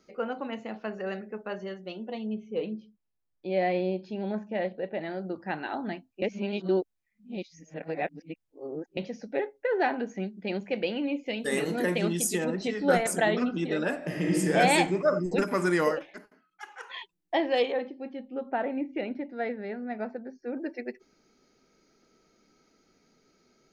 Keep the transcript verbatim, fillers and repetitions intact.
E quando eu comecei a fazer, eu lembro que eu fazia as bem pra iniciante. E aí tinha umas que era, dependendo do canal, né? E assim, do. Gente, é super pesado, assim. Tem uns que é bem iniciante tem mesmo, um que é tem uns que tipo, o título é pra iniciante. Vida, né? É, é a segunda vida fazendo yoga. Mas aí é tipo o título para iniciante, tu vai ver um negócio absurdo, eu fico tipo.